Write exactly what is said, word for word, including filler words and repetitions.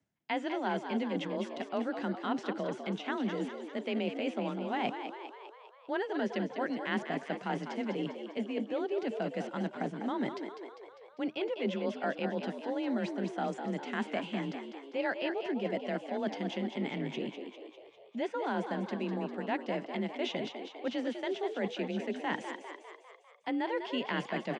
as it allows individuals to overcome obstacles and challenges that they may face along the way. One of the most important aspects of positivity is the ability to focus on the present moment. When individuals are able to fully immerse themselves in the task at hand, they are able to give it their full attention and energy. This allows them to be more productive and efficient, which is essential for achieving success. Another key aspect of